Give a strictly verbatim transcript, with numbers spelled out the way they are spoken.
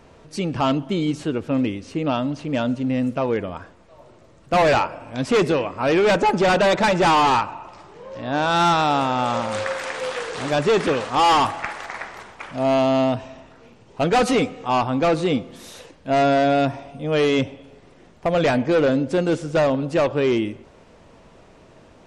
敬堂第一次的婚礼，新郎新娘今天到位了吗？到位了，感谢主，哈利路亚！站起来，大家看一下啊！呀，感谢主啊！呃，很高兴啊，很高兴，呃，因为他们两个人真的是在我们教会